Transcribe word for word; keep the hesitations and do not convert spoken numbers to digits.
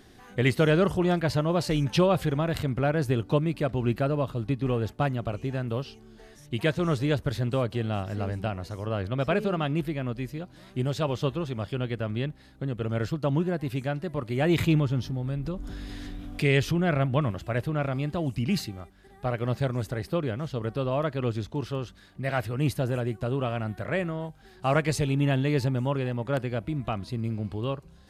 El historiador Julián Casanova se hinchó a firmar ejemplares del cómic que ha publicado bajo el título de España partida en dos y que hace unos días presentó aquí en la, en la ventana, ¿os acordáis? No, me parece una magnífica noticia y no sé a vosotros, imagino que también, coño, pero me resulta muy gratificante porque ya dijimos en su momento que es una, bueno, nos parece una herramienta utilísima para conocer nuestra historia, ¿no? Sobre todo ahora que los discursos negacionistas de la dictadura ganan terreno, ahora que se eliminan leyes de memoria democrática, pim pam, sin ningún pudor.